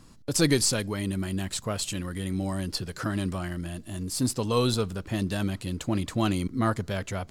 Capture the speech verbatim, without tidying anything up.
That's a good segue into my next question. We're getting more into the current environment. And since the lows of the pandemic in twenty twenty, market backdrop